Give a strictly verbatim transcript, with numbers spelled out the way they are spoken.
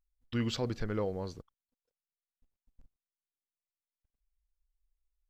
duygusal bir temeli olmazdı.